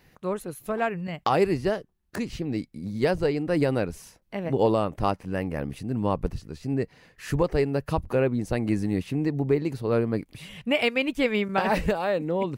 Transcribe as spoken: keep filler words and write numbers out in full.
Doğru söylüyorsun. Solaryum ne? Ayrıca şimdi yaz ayında yanarız. Evet. Bu olağan tatilden gelmişindir, muhabbet açılır. Şimdi Şubat ayında kapkara bir insan geziniyor. Şimdi bu belli ki solaryuma gitmiş. Ne emeni kemiğim ben. Aynen, ne oldu?